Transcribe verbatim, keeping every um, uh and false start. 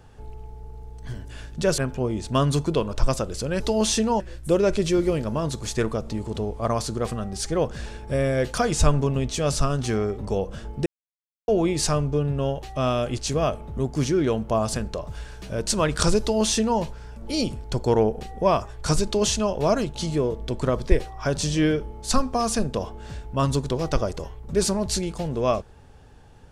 じゃあエンプロイー満足度の高さですよね。投資のどれだけ従業員が満足しているかっていうことを表すグラフなんですけど、えー、下位さんぶんのいちはさんじゅうごで、上位さんぶんのいちは ろくじゅうよんパーセント、えー、つまり風通しのいいところは風通しの悪い企業と比べて はちじゅうさんパーセント 満足度が高いと。でその次今度は